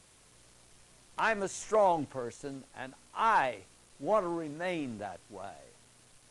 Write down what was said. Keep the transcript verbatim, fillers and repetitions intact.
I'm a strong person, and I want to remain that way.